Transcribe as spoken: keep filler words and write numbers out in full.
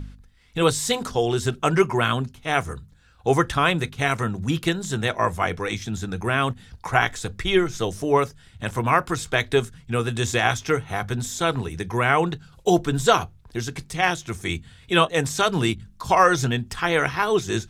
You know, a sinkhole is an underground cavern. Over time, the cavern weakens and there are vibrations in the ground, cracks appear, so forth. And from our perspective, you know, the disaster happens suddenly. The ground opens up. There's a catastrophe, you know, and suddenly cars and entire houses